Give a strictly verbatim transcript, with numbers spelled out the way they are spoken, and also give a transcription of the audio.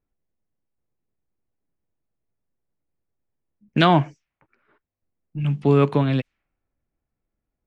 No, no pudo con él.